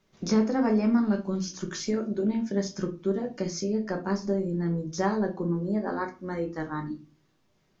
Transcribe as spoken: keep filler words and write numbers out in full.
Ja treballem en la construcció d'una infraestructura que siga capaç de dinamitzar l'economia de l'arc mediterrani.